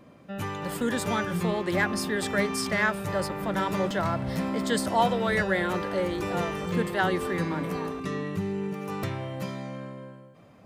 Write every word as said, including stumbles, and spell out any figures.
The food is wonderful, the atmosphere is great, staff does a phenomenal job. It's just all the way around a uh, good value for your money.